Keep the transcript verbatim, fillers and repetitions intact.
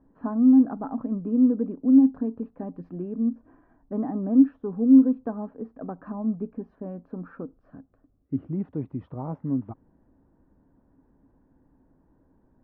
fangen aber auch in denen über die Unerträglichkeit des Lebens, wenn ein Mensch so hungrig darauf ist, aber kaum dickes Fell zum Schutz hat. Ich lief durch die Straßen und war